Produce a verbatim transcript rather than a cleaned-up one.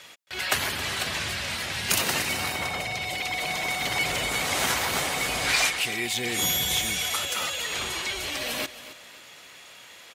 ケージェー の十の型。